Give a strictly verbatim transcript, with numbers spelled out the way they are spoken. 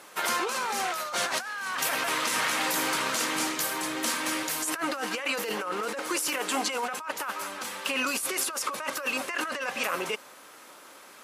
Stando al diario del nonno, da qui si raggiunge una porta che lui stesso ha scoperto all'interno della piramide.